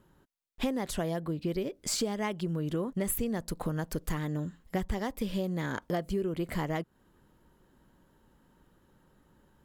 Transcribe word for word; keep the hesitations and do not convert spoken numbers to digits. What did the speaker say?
Hena triangle igĩrĩ cia rangi mũirũ na cina tũkona tũtano. Gatagati hena gathiũrũrĩ ka rangi